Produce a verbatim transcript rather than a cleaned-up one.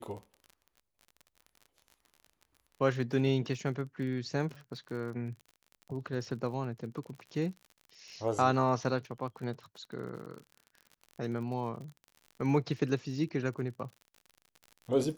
Quoi? Bon, je vais te donner une question un peu plus simple parce que hum, j'avoue que celle d'avant elle était un peu compliquée. Ah Vas-y. non, celle-là tu vas pas connaître parce que allez, même moi, euh, même moi qui fais de la physique, je la connais pas. Vas-y,